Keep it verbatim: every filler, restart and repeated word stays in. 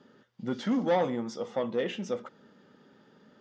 The two volumes of Foundations of